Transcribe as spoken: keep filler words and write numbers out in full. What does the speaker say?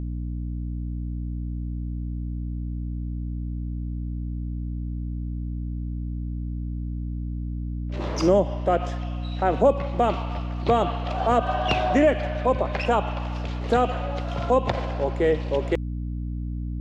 No, touch. Hand, hop, bump, bump, up, direct, hoppa, tap, tap, hop. Okay, okay.